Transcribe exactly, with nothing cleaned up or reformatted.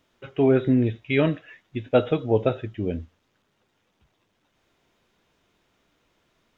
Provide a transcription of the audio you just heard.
Ulertu ez nizkion hitz batzuk bota zituen.